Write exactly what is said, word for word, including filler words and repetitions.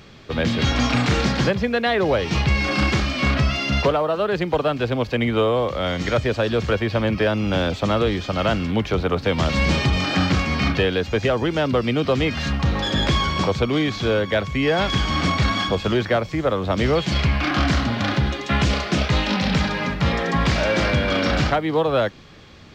meses. Dancing the Night Away. Colaboradores importantes hemos tenido, eh, gracias a ellos precisamente han eh, sonado y sonarán muchos de los temas del especial Remember Minuto Mix. José Luis eh, García, José Luis García para los amigos. Eh, Javi Borda,